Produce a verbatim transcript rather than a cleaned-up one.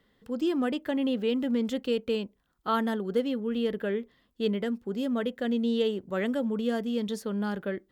புதிய மடிக்கணினி வேண்டுமென்று கேட்டேன், ஆனால் உதவி ஊழியர்கள் என்னிடம் புதிய மடிக்கணினியை வழங்க முடியாது என்று சொன்னார்கள்.